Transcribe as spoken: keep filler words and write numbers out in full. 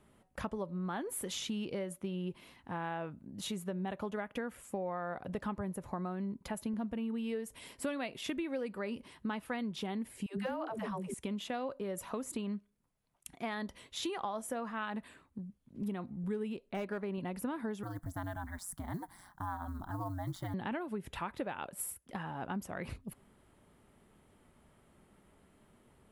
couple of months. She is the uh, she's the medical director for the comprehensive hormone testing company we use. So anyway, should be really great. My friend Jen Fugo of the Healthy Skin Show is hosting. And she also had, you know, really aggravating eczema. Hers really presented on her skin. Um, I will mention, I don't know if we've talked about, uh, I'm sorry.